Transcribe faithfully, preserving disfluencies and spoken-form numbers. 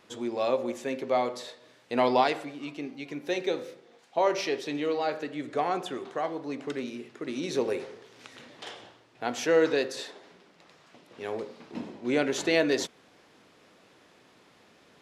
we love. We think about in our life, you can you can think of hardships in your life that you've gone through probably pretty pretty easily. I'm sure that, you know, we understand this.